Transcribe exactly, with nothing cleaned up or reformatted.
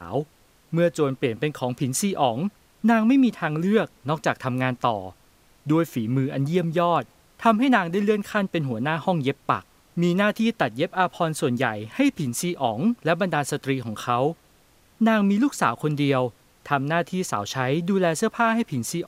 าวเมื่อโจรเปลี่ยนเป็นของผินซีอ๋องนางไม่มีทางเลือกนอกจากทำงานต่อด้วยฝีมืออันเยี่ยมยอดทำให้นางได้เลื่อนขั้นเป็นหัวหน้าห้องเย็บปักมีหน้าที่ตัดเย็บอาภรณ์ส่วนใหญ่ให้ผินซีอ๋องและบรรดาสตรีของเขานางมีลูกสาวคนเดียวทำหน้าที่สาวใช้ดูแลเสื้อผ้าให้ผินซี